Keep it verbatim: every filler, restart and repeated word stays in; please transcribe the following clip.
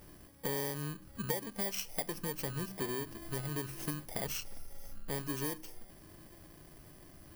Ähm, Battle Pass habe ich mir jetzt noch nicht geholt. Wir haben den Free Pass. Und ihr seht,